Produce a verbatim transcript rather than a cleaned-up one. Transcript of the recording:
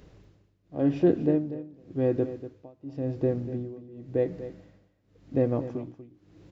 I assured them where the party sends them we will back them up fully